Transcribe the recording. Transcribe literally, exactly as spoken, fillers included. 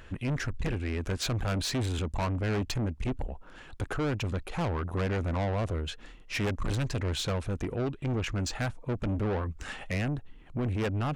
intrepidity that sometimes seizes upon very timid people, the courage of the coward greater than all others, she had presented herself at the old Englishman's half-open door, and, when he had not